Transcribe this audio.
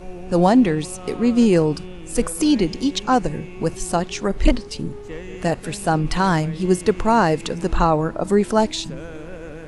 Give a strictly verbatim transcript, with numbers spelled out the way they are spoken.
The wonders it revealed succeeded each other with such rapidity that for some time he was deprived of the power of reflection.